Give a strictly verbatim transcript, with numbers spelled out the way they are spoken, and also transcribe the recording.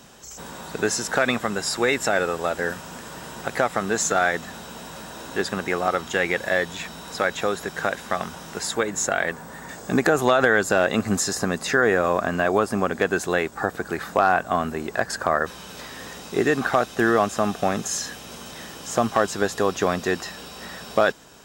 So this is cutting from the suede side of the leather. If I cut from this side, there's going to be a lot of jagged edge, so I chose to cut from the suede side. And because leather is an inconsistent material and I wasn't able to get this lay perfectly flat on the X-Carve, it didn't cut through on some points. Some parts of it still jointed, but